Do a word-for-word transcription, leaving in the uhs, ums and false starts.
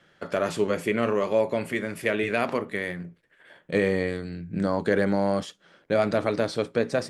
Contactar a sus vecinos, ruego confidencialidad porque eh, no queremos levantar faltas sospechas